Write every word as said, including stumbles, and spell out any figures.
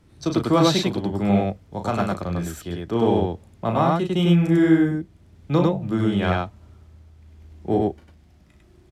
ちょっと詳しいこと僕も分からなかったんですけれど、まあ、マーケティングの分野を